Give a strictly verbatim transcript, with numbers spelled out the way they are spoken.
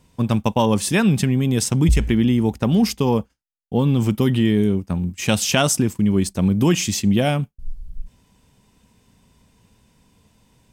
он там попал во вселенную, но тем не менее события привели его к тому, что он в итоге там сейчас счастлив, у него есть там и дочь, и семья.